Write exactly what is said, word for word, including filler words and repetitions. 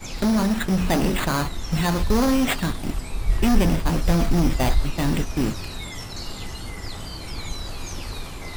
along some plenty of sauce and have a glorious time, even if I don't use that confounded food.